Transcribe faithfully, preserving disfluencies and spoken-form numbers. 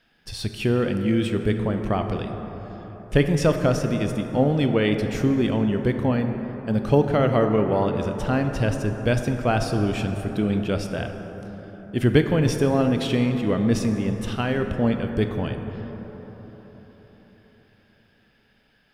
to secure and use your Bitcoin properly. Taking self-custody is the only way to truly own your Bitcoin, and the Coldcard hardware wallet is a time-tested, best-in-class solution for doing just that. If your Bitcoin is still on an exchange, you are missing the entire point of Bitcoin.